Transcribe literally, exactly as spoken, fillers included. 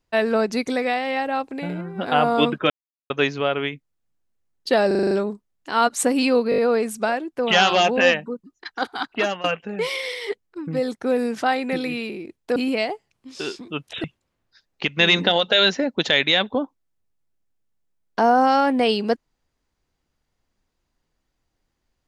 Logic लगाया यार आपने। आप अ, बुद्ध कर दो इस बार भी। चलो, आप सही हो गए हो इस बार तो। क्या हाँ बात है। वो बु- क्या बात है। बिल्कुल फाइनली तो ही है। अच्छा, कितने दिन का हम्म। होता है वैसे, कुछ आइडिया आपको? आ, नहीं,